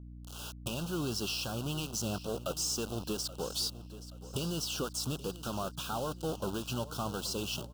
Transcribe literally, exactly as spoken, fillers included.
Andrew is a shining example of civil discourse. In this short snippet from our powerful original conversation,